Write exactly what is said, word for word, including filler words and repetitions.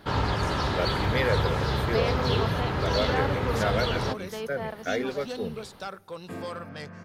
La primera traducción la va a realizar Ana Cristán. Ahí lo va con